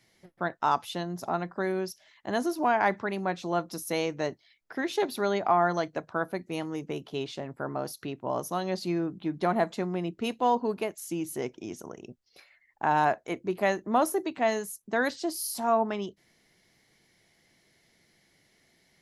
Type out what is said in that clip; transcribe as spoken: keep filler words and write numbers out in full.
different options on a cruise. And this is why I pretty much love to say that cruise ships really are like the perfect family vacation for most people, as long as you you don't have too many people who get seasick easily. Uh, it because mostly because there is just so many